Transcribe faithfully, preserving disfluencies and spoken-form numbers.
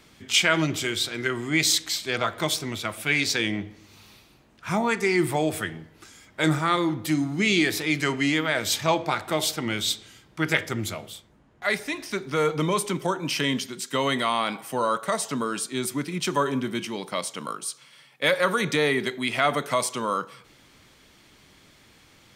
challenges and the risks that our customers are facing, how are they evolving? And how do we as A W S help our customers protect themselves? I think that the, the most important change that's going on for our customers is with each of our individual customers. Every day that we have a customer